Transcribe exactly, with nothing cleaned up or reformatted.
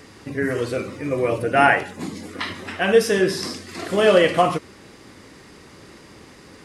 imperialism in the world today. And this is clearly a controversy.